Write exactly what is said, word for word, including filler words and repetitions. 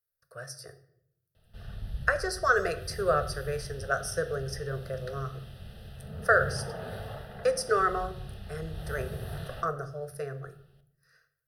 question. I just want to make two observations about siblings who don't get along. First, it's normal and draining on the whole family.